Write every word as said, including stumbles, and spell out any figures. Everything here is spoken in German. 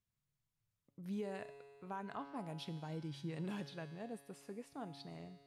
wir waren auch mal ganz schön waldig hier in Deutschland, ne? Das, das vergisst man schnell.